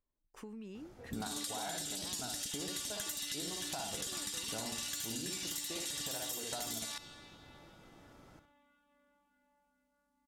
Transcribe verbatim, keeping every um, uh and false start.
Comi. Na quarta, na sexta e no sábado. Então, o lixo seco será coletado na